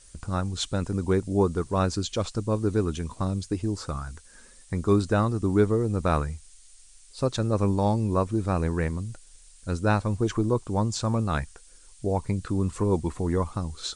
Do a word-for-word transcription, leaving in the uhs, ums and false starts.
The time was spent in the great wood that rises just above the village and climbs the hillside, and goes down to the river in the valley. Such another long, lovely valley, Raymond, as that on which we looked one summer night, walking to and fro before your house.